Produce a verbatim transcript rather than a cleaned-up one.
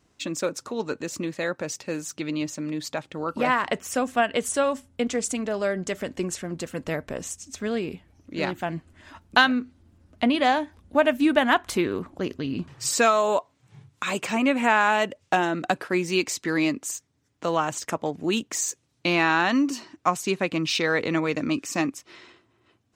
So it's cool that this new therapist has given you some new stuff to work yeah, with. Yeah, it's so fun. It's so interesting to learn different things from different therapists. It's really, really yeah. fun. Um, Anita, what have you been up to lately? So I kind of had um, a crazy experience the last couple of weeks, and I'll see if I can share it in a way that makes sense.